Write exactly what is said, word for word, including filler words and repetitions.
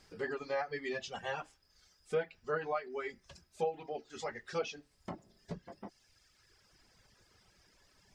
Bigger than that, maybe an inch and a half thick, very lightweight, foldable, just like a cushion.